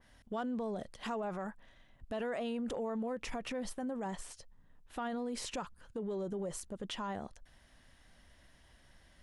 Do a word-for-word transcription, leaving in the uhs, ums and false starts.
One bullet, however, better aimed or more treacherous than the rest, finally struck the will-o'-the-wisp of a child.